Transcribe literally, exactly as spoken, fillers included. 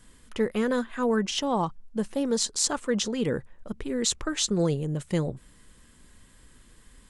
Doctor Anna Howard Shaw, the famous suffrage leader, appears personally in the film.